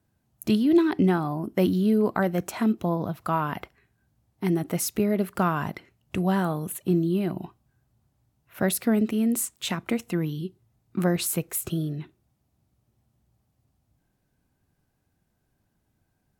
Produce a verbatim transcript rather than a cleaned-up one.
Do you not know that you are the temple of God, and that the Spirit of God dwells in you? First Corinthians chapter three, verse sixteen.